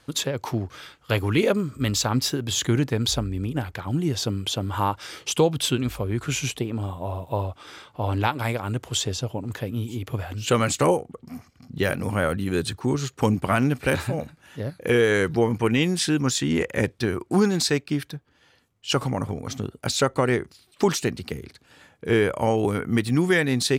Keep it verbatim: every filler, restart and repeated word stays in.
nødt til at kunne regulere dem, men samtidig beskytte dem, som vi mener er gavnlige, som, som har stor betydning for økosystemer og, og, og en lang række andre processer rundt omkring i, i på verden. Så man står, ja, nu har jeg jo lige været til kursus, på en brændende platform, ja. øh, hvor man på den ene side må sige, at øh, uden insektgifte, så kommer der hungersnød. Altså, så går det fuldstændig galt. Øh, og med de nuværende insektgifte,